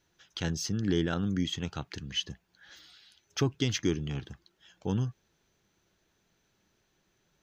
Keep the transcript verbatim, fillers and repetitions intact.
kendisini Leyla'nın büyüsüne kaptırmıştı. Çok genç görünüyordu. Onu